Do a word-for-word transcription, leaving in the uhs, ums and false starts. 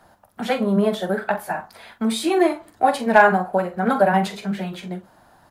уже не имеет живых отца. Мужчины очень рано уходят, намного раньше, чем женщины.